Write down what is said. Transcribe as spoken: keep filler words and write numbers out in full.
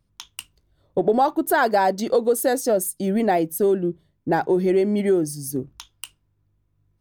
Okpomọkụ taa ga-adị ogo Celsius iri na itoolu na ohere mmiri ozuzo.